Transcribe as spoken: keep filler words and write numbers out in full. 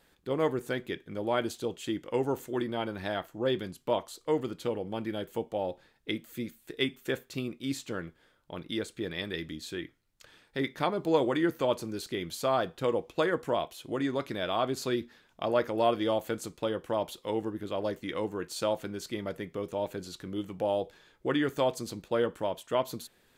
Don't overthink it, and the line is still cheap. Over forty-nine and a half. Ravens, Bucks, over the total. Monday Night Football, eight fifteen Eastern on E S P N and A B C. Hey, comment below. What are your thoughts on this game? Side, total, player props. What are you looking at? Obviously, I like a lot of the offensive player props over because I like the over itself in this game. I think both offenses can move the ball. What are your thoughts on some player props? Drop some...